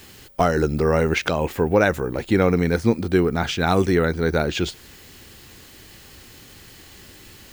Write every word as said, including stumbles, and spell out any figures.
Ireland or Irish golf or whatever. Like, you know what I mean? It's nothing to do with nationality or anything like that. It's just